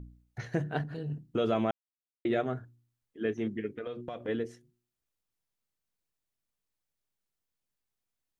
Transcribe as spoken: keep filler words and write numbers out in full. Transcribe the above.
Los amarra y llama y les invierte los papeles.